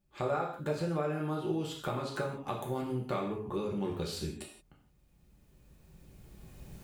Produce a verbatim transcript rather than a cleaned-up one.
ہلاک گژھن والٮ۪ن منٛز اوس کم از کم اکوُہن ہُنٛد تعلُق غٲر مُلکس سۭتۍ۔